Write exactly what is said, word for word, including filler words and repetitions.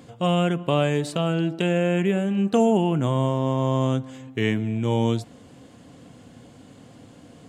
arpae salterien tonan, himnos